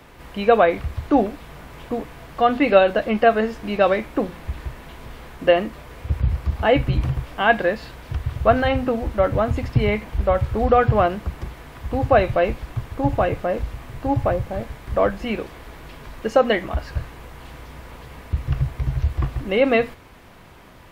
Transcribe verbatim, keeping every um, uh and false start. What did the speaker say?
gigabyte two to configure the interface gigabyte two. Then I P address one ninety-two dot one sixty-eight dot two dot one dot two fifty-five dot two fifty-five dot two fifty-five dot zero, the subnet mask. Name if